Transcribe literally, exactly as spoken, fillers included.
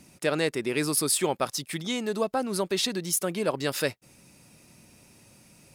Internet et des réseaux sociaux en particulier ne doit pas nous empêcher de distinguer leurs bienfaits.